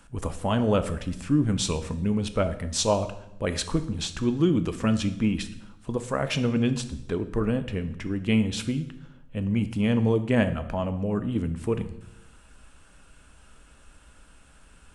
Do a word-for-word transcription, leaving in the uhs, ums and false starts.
With a final effort, he threw himself from Numa's back and sought, by his quickness, to elude the frenzied beast for the fraction of an instant that would permit him to regain his feet and meet the animal again upon a more even footing.